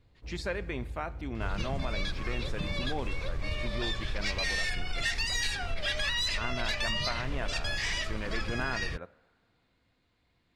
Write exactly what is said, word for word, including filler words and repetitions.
Ci sarebbe infatti una anomala incidenza di tumori tra gli studiosi che hanno lavorato in questo. ANA Campania, la sezione regionale della